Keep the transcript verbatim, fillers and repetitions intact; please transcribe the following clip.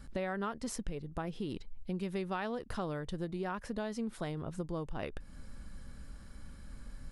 They are not dissipated by heat and give a violet color to the deoxidizing flame of the blowpipe.